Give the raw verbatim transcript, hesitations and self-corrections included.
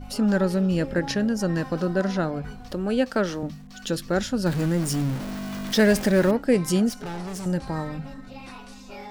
зовсім не розуміє причини занепаду держави. Тому я кажу, що спершу загине Дзінь. Через три роки Дзінь справді занепала.